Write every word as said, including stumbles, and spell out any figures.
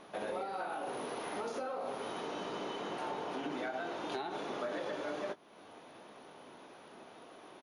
Wah, Master. Hah?